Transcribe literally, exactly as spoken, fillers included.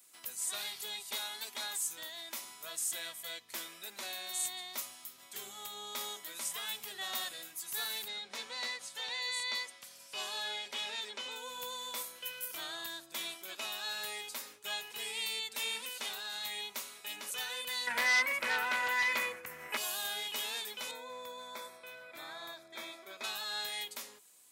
En zijt durch alle Gassen, was er verkünden lässt. Du bist eingeladen zu seinem Himmelsfest. Folge dem Ruf, mach dich bereit. Gott lädt dich ein in seine Herrlichkeit. Folge dem Ruf, mach dich bereit.